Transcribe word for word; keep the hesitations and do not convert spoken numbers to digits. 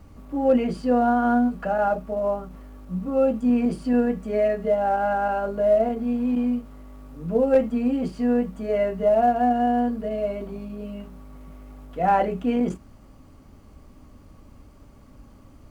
Пульсенка побудись у тебя, Лели, будись у тебя, Лели. Quero que